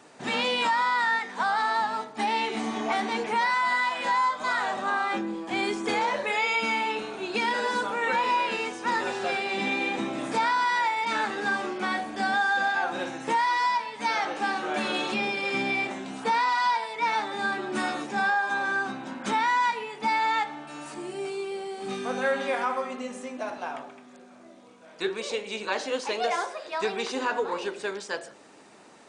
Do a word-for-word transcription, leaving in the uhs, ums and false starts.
Beyond all faith and the cry of my heart is to bring you praise from the inside of my soul. Cries out from the inside of my soul. Cries out to you. But earlier, how come you didn't sing that loud? Did we should you guys should have sang this? Did we should have a worship service that's